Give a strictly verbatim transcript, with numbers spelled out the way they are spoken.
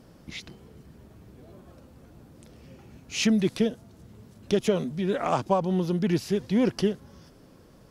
İşte. Şimdiki geçen bir ahbabımızın birisi diyor ki